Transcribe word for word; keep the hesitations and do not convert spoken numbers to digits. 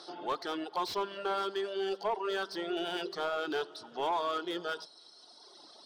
وكم قصمنا من قرية كانت ظالمة